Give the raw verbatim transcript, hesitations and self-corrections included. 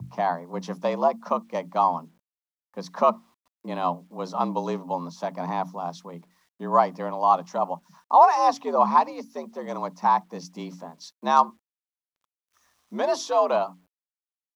carry, which if they let Cook get going, because Cook, you know, was unbelievable in the second half last week, you're right, they're in a lot of trouble. I want to ask you, though, how do you think they're going to attack this defense? Now, Minnesota